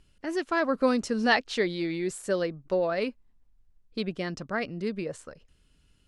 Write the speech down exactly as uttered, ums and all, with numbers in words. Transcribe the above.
As if I were going to lecture you, you silly boy. He began to brighten dubiously.